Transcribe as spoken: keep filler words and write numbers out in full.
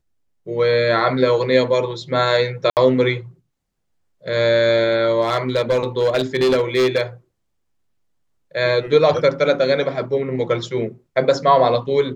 وعاملة أغنية برضو اسمها أنت عمري. آه، وعاملة برضو ألف ليلة وليلة. آه، دول أكتر ثلاث أغاني بحبهم من أم كلثوم، بحب أسمعهم على طول.